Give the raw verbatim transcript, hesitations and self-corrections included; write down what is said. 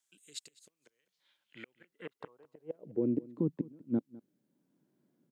Station ᱨᱮ luggage storage ᱨᱮᱭᱟᱜ ᱵᱚᱱᱫᱮᱡ ᱠᱚ ᱛᱤᱱᱟᱹᱜ ᱱᱟᱯᱟᱭ?